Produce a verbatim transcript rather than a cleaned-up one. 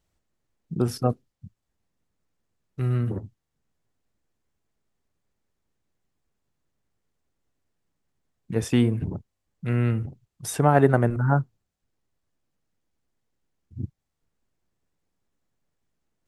بالظبط. امم. ياسين. امم. بس ما علينا منها.